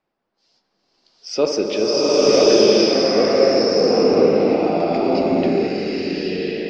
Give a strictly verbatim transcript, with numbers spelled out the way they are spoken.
Sausages.